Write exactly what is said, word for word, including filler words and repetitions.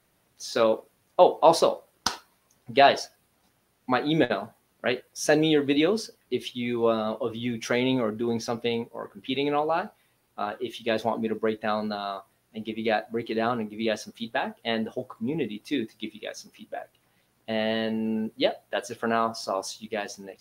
So, oh, also, guys, my email, right? Send me your videos if you uh, of you training or doing something or competing and all that. Uh, if you guys want me to break down uh, and give you guys break it down and give you guys some feedback, and the whole community too to give you guys some feedback. And yeah, that's it for now. So I'll see you guys in the next.